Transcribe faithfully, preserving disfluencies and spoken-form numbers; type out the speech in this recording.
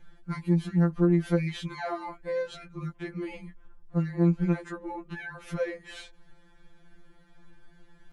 I can see her pretty face now as it looked at me with her impenetrable dear face.